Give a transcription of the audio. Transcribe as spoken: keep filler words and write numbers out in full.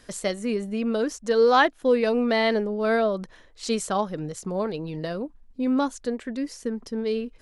Says he is the most delightful young man in the world. She saw him this morning, you know. You must introduce him to me.